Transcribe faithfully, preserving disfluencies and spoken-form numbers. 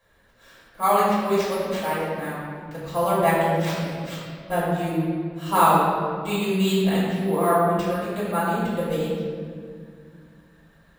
Carling's voice was excited now. The color back to his face. But you... how? Do you mean that you are returning the money to the bank?